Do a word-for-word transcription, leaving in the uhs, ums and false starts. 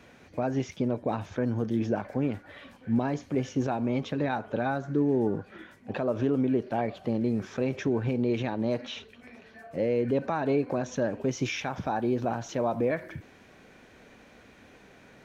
faz esquina com a Frânio Rodrigues da Cunha, mais precisamente ali atrás do daquela vila militar que tem ali em frente o René Janete. É, deparei com, essa, com esse chafariz lá a céu aberto.